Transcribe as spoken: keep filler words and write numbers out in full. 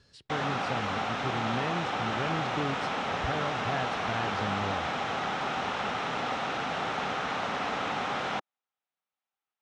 Spring and summer, including men's and women's boots, apparel, hats, bags, and more.